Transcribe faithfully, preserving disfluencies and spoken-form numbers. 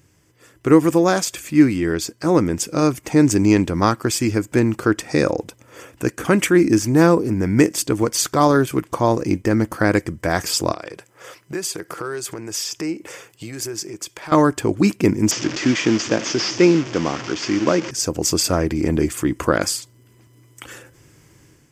But over the last few years, elements of Tanzanian democracy have been curtailed. The country is now in the midst of what scholars would call a democratic backslide. This occurs when the state uses its power to weaken institutions that sustain democracy, like civil society and a free press.